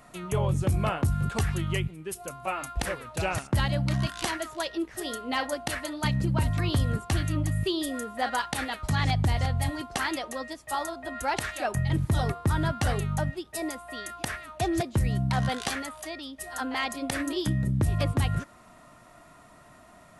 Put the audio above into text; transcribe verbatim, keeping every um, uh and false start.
and yours and mine, co-creating this divine paradigm. Started with the canvas white and clean, now we're giving life to our dreams, painting the scenes of our inner planet better than we planned it. We'll just follow the brushstroke and float on a boat of the inner sea. Imagery of an inner city imagined in me is my